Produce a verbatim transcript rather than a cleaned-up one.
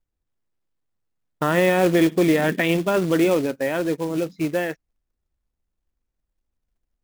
हाँ यार बिल्कुल यार, टाइम पास बढ़िया हो जाता है यार, देखो मतलब सीधा